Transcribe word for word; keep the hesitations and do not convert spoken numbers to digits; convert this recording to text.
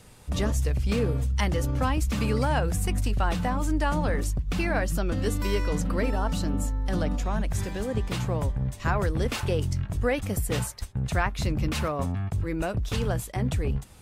Just a few, and is priced below sixty-five thousand dollars. Here are some of this vehicle's great options: electronic stability control, power lift gate, brake assist, traction control, remote keyless entry,